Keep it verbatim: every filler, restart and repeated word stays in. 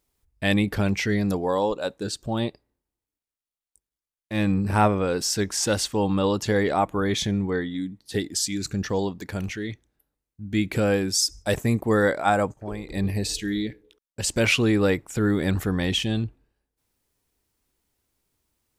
any country in the world at this point and have a successful military operation where you take seize control of the country, because I think we're at a point in history, especially like through information,